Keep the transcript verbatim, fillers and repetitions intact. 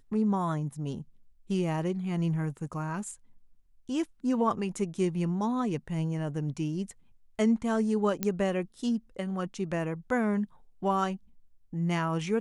reminds me," he added, handing her the glass. "If you want me to give you my opinion of them deeds and tell you what you better keep and what you better burn, why, now's your